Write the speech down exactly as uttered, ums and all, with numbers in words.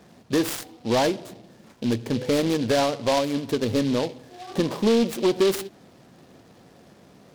This rite, in the companion val- volume to the hymnal, concludes with this